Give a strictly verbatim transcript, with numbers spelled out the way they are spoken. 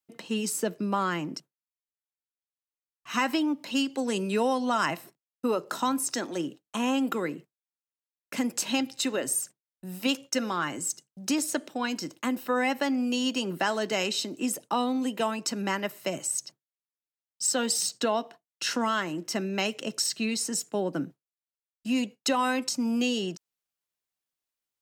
peace of mind. Having people in your life who are constantly angry, contemptuous, victimized, disappointed, and forever needing validation is only going to manifest. So stop trying to make excuses for them. You don't need